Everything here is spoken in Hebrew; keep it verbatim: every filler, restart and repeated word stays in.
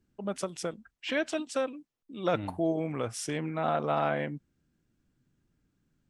הוא מצלצל. שיצלצל. לקום, לשים נעליים.